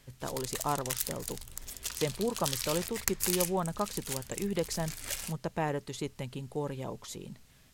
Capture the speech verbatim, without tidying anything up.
että olisi arvosteltu. Sen purkamista oli tutkittu jo vuonna kaksituhattayhdeksän, mutta päädytty sittenkin korjauksiin.